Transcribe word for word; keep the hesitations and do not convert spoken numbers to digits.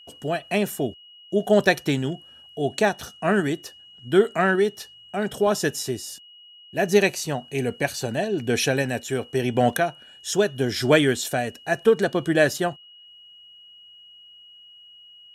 point info ou contactez-nous au quatre un huit, deux un huit, un trois sept six. La direction et le personnel de Chalet Nature Péribonka souhaitent de joyeuses fêtes à toute la population